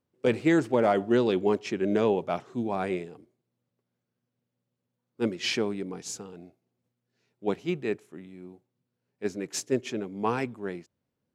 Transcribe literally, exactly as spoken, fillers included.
But here's what I really want you to know about who I am. Let me show you my Son. What He did for you is an extension of my grace.